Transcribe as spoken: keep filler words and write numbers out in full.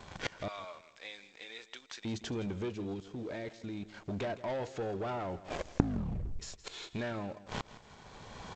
Um, and, and it's due to these two individuals who actually got off for a while. Now,